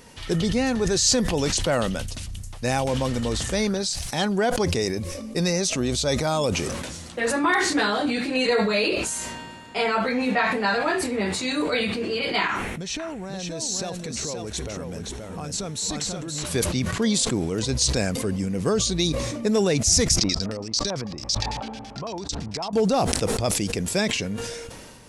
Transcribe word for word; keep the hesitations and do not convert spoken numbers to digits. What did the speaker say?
that began with a simple experiment, now among the most famous and replicated in the history of psychology. There's a marshmallow. You can either wait, and I'll bring you back another one, so you can have two, or you can eat it now. Michelle ran Michelle this self-control experiment, experiment on some six hundred fifty preschoolers at Stanford University in the late sixties and early seventies. Most gobbled up the puffy confection,